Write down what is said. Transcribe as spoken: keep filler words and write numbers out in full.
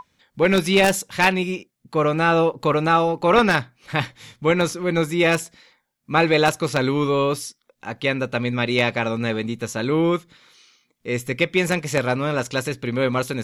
Buenos días, Hani Coronado, Coronado, Corona. buenos, buenos días, Mal Velasco, saludos. Aquí anda también María Cardona de Bendita Salud. Este, ¿qué piensan que se reanudan las clases primero de marzo en